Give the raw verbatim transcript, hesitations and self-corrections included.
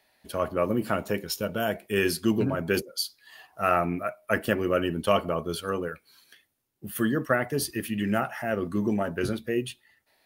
talked about, let me kind of take a step back, is Google mm-hmm. My Business. Um, I, I can't believe I didn't even talk about this earlier. For your practice, if you do not have a Google My Business page,